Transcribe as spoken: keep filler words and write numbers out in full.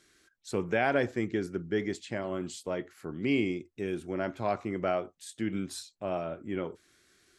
So that, I think, is the biggest challenge, like for me, is when I'm talking about students, uh, you know,